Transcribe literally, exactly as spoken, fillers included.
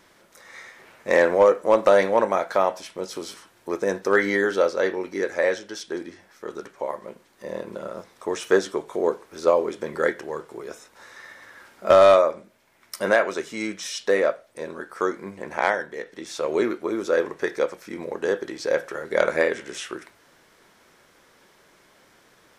And what one thing, one of my accomplishments was within three years I was able to get hazardous duty for the department. And uh, of course, physical court has always been great to work with. Uh, and that was a huge step in recruiting and hiring deputies. So we we was able to pick up a few more deputies after I got a hazardous